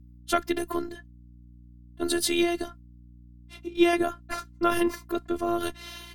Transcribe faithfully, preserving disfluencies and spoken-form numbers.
Sagt dir der Kunde. Dann sind sie Jäger. Jäger. Nein, Gott bewahre.